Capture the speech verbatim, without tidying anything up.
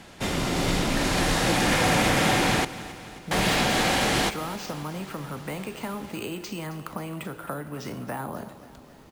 Draw some money from her bank account, the A T M claimed her card was invalid.